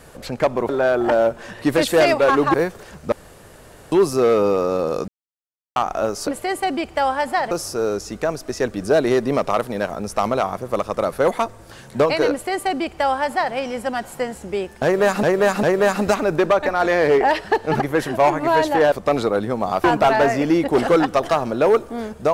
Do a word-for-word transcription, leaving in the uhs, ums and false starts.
باش نكبروا كيفاش فيها اللوجو دوز مستانسه بيك توا هزار بس سيكام سبيسيال بيتزا اللي هي ديما تعرفني نستعملها عفيفه على خاطرها فاوحه دونك انا مستانسه بيك توا هزار هي لازمها تستانس بيك هي لا هي لا هي لا احنا الديبا كان عليها هي كيفاش مفوحه كيفاش فيها في الطنجره اليوم عفيفه نتاع البازيليك والكل تلقاها من الاول